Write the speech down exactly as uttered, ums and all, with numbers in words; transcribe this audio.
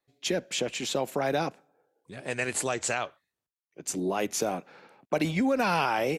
chip, shut yourself right up. Yeah, and then it's lights out. It's lights out. Buddy, you and I